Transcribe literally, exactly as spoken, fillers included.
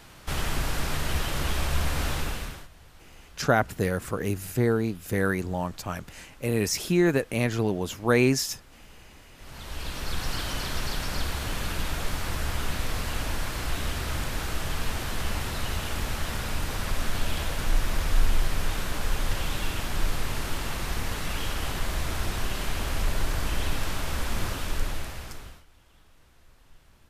trapped there for a very, very long time. And it is here that Angela was raised.